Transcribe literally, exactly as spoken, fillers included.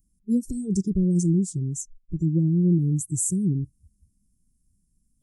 We have failed to keep our resolutions, but the wrong remains the same.